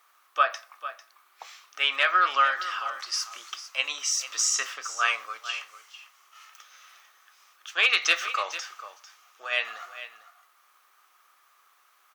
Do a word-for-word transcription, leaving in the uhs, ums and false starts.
But, but they never they learned never how learned to speak how to any specific, any specific language, language, which made it difficult, made it difficult when, when